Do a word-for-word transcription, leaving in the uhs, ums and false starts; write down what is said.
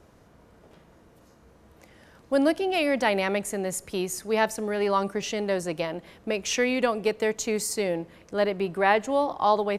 When looking at your dynamics in this piece, we have some really long crescendos again. Make sure you don't get there too soon. Let it be gradual all the way